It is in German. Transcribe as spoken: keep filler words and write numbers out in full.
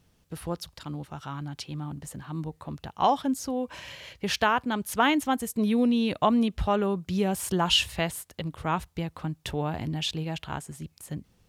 bevorzugt Hannoveraner Thema und ein bisschen Hamburg kommt da auch hinzu. Wir starten am zweiundzwanzigsten Juni Omnipollo Bier Slush Fest im Craft Beer Kontor in der Schlägerstraße siebzehn